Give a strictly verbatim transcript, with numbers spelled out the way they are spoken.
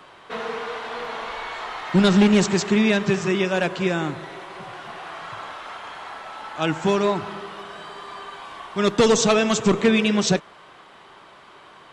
Unas líneas que escribí antes de llegar aquí a, al foro. Bueno, todos sabemos por qué vinimos aquí.